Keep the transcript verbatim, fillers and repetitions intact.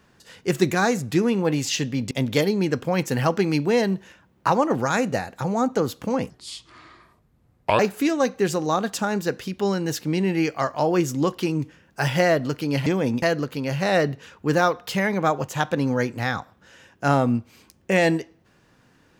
If the guy's doing what he should be and getting me the points and helping me win, I want to ride that. I want those points. I feel like there's a lot of times that people in this community are always looking ahead, looking ahead, doing ahead, looking ahead without caring about what's happening right now. Um, and